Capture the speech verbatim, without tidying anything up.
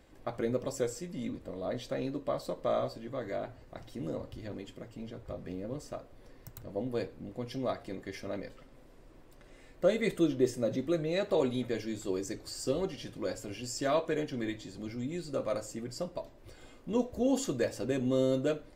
aprenda processo civil. Então lá a gente está indo passo a passo, devagar. Aqui não, aqui realmente para quem já está bem avançado. Então vamos ver, vamos continuar aqui no questionamento. Então, em virtude desse inadimplemento, a Olímpia ajuizou a execução de título extrajudicial perante o meritíssimo juízo da Vara Civil de São Paulo. No curso dessa demanda,